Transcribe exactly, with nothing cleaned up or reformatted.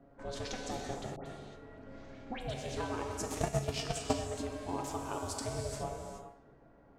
wo es versteckt sein könnte. Ich habe eine zerfledderte Schutzbrille mit dem Ort von Argus Drängel gefunden.